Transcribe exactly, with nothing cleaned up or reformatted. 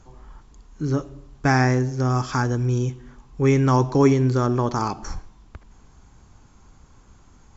the, by the head me, we now going the load up.